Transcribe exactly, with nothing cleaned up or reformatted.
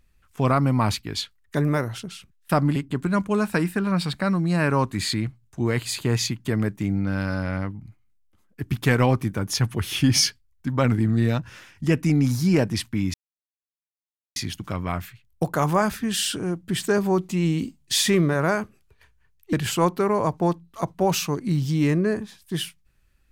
φοράμε μάσκες. Καλημέρα σας. Θα μιλ... Και πριν απ' όλα θα ήθελα να σας κάνω μια ερώτηση που έχει σχέση και με την ε, επικαιρότητα της εποχής, την πανδημία, για την υγεία της ποίησης του Καβάφη. Ο Καβάφης πιστεύω ότι σήμερα περισσότερο από, από όσο υγιένε στις